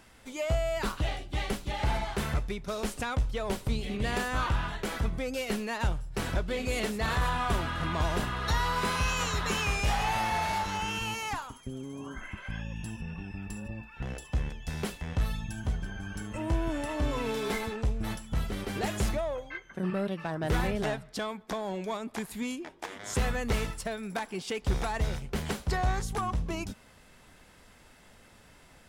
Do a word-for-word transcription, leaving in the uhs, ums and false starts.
Yeah, yeah, yeah, yeah. People, stomp your feet now. Bring it now, bring it now. Come on, baby. Ooh, let's go. Promoted by Manuela. Right, left, jump on one, two, three, seven, eight, turn back and shake your body. Just one big.